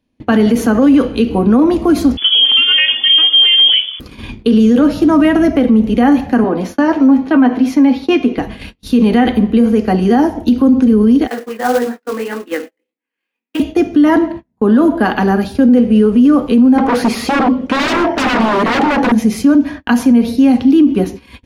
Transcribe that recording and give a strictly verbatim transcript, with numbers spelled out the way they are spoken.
para el desarrollo económico y sostenible. El hidrógeno verde permitirá descarbonizar nuestra matriz energética, generar empleos de calidad y contribuir al cuidado de nuestro medio ambiente. Este plan coloca a la región del Biobío en una posición clave para liderar la transición hacia energías limpias